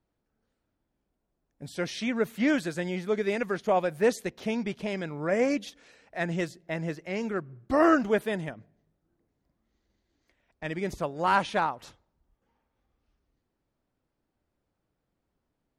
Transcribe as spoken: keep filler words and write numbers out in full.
And so she refuses. And you look at the end of verse twelve. At this, the king became enraged, and his, and his anger burned within him. And he begins to lash out.